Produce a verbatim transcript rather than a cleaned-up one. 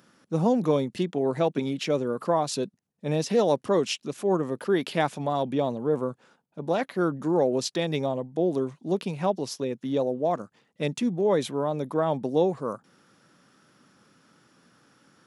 The homegoing people were helping each other across it, and as Hale approached the ford of a creek half a mile beyond the river, a black-haired girl was standing on a boulder looking helplessly at the yellow water, and two boys were on the ground below her.